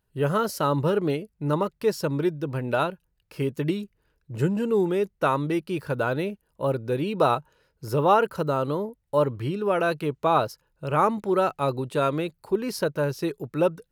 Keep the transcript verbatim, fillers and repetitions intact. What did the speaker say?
यहाँ सांभर में नमक के समृद्ध भंडार, खेतड़ी, झुंझुनू में तांबे की खदानें और दरीबा, ज़वार खदानों और भीलवाड़ा के पास रामपुरा अगुचा में खुली सतह से उपलब्ध